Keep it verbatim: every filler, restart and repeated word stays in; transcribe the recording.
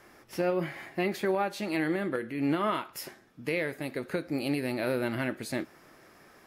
So, thanks for watching, and remember, do not dare think of cooking anything other than one hundred percent